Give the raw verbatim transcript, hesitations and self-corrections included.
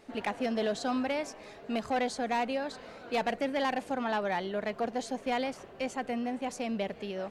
Implicación de los hombres, mejores horarios y a partir de la reforma laboral y los recortes sociales esa tendencia se ha invertido.